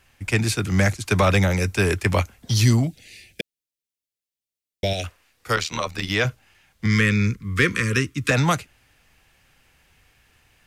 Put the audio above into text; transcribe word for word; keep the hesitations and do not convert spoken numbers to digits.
Det kendte det mærkeligste var dengang, at uh, det var You. Var Person of the Year. Men hvem er det i Danmark?